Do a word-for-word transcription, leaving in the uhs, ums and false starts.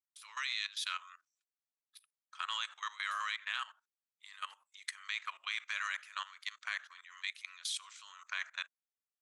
story is um, kind of like where we are right now. You know, you can make a way better economic impact when you're making a social impact that